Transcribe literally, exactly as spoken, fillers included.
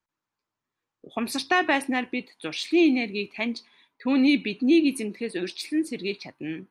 Ухамсартай байснаар бид зуршлын энергийг таньж түүнийг биднийг эзэмдэхээс урьдчилан сэргийлж чадна.